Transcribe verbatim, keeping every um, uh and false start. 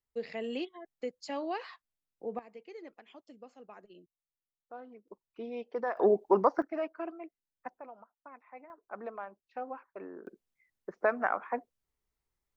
وخليها تتشوح، وبعد كده نبقى نحط البصل بعدين. طيب اوكي كده، والبصل كده يكرمل حتى لو محطوط على حاجه قبل ما تتشوح في ال- في السمنه او حاجه؟